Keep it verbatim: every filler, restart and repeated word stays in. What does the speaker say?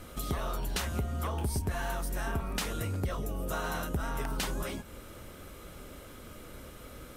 Young, liking your style, style, killing your vibe. If you ain't